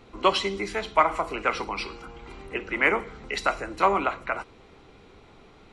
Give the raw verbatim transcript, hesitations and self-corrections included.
dos índices para facilitar su consulta. El primero está centrado en las características